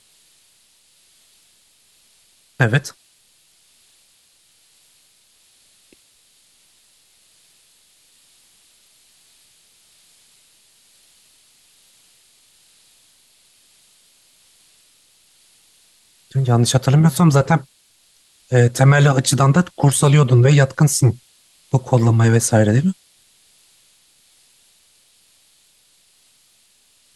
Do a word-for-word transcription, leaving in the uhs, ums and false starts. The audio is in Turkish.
Evet. Yanlış hatırlamıyorsam zaten e, temel açıdan da kurs alıyordun ve yatkınsın bu kodlamaya vesaire değil mi?